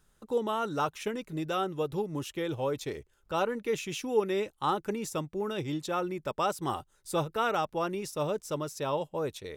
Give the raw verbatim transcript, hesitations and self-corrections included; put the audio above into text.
બાળકોમાં, લાક્ષણિક નિદાન વધુ મુશ્કેલ હોય છે કારણ કે શિશુઓને આંખની સંપૂર્ણ હિલચાલની તપાસમાં સહકાર આપવાની સહજ સમસ્યાઓ હોય છે.